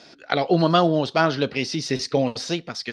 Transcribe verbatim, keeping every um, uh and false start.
Alors, au moment où on se parle, je le précise, c'est ce qu'on sait parce que